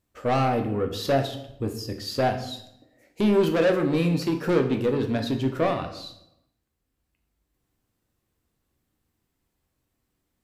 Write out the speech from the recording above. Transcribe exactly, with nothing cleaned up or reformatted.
Pride or obsessed with success. He used whatever means he could to get his message across.